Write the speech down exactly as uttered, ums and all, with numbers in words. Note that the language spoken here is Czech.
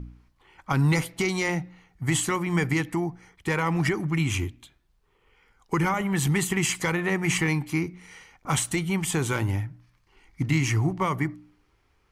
a nechtěně vyslovíme větu, která může ublížit. Odháním z mysli škaredé myšlenky a stydím se za ně. Když huba